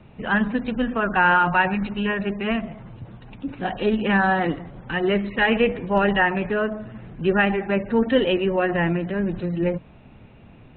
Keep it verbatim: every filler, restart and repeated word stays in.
is unsuitable for biventricular repair. The uh, left-sided wall diameter divided by total A V wall diameter, which is less